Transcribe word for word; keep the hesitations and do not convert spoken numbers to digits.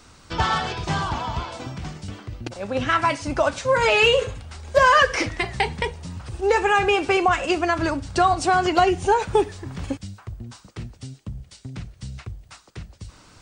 We have actually got a tree. Look. Never know, me and B might even have a little dance around it later.